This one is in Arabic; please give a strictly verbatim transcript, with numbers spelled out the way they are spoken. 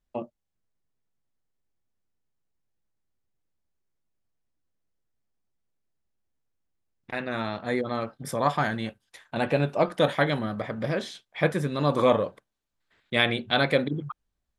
آه. انا ايوه، انا بصراحه يعني انا كانت اكتر حاجه ما بحبهاش حته ان انا اتغرب. يعني انا كان بيجي